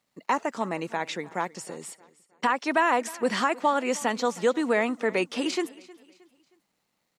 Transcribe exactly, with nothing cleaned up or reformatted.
ethical manufacturing practices. Pack your bags with high-quality essentials you'll be wearing for vacations